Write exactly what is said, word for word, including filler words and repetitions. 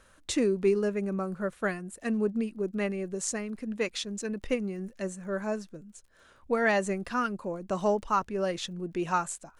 to be living among her friends and would meet with many of the same convictions and opinions as her husband's, whereas in Concord the whole population would be hostile.